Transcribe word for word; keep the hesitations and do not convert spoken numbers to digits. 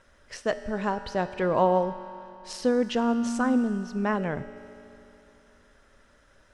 except perhaps, after all, Sir John Simon's manner.